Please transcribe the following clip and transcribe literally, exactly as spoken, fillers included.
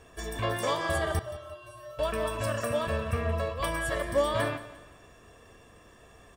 Wong Cirebon, wong Cirebon, wong Cirebon.